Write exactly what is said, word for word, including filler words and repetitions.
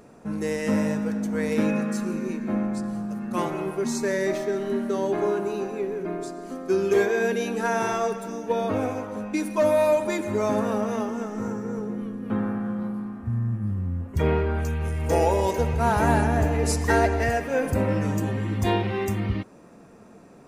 Never trade the tears of conversation no one hears, the learning how to walk before we run. Of all the pies I ever flew,